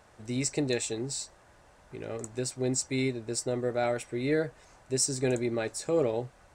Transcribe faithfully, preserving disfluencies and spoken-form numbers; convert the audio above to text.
these conditions, you know, this wind speed at this number of hours per year, this is going to be my total